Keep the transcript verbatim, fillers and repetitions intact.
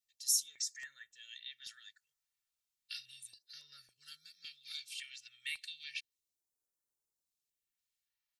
to see it expand like that, it was really cool. I love it. I love it. When I met my wife, she was the Make-A-Wish.